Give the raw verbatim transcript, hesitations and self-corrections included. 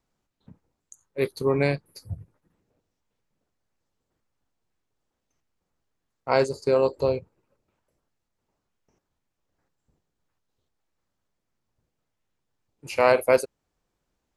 الكترونات. عايز اختيارات طيب. مش عارف، عايز.